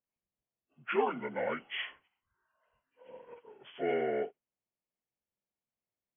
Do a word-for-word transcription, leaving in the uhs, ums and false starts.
during the night uh, for